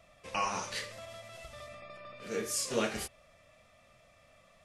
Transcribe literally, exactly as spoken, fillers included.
arc. It's like a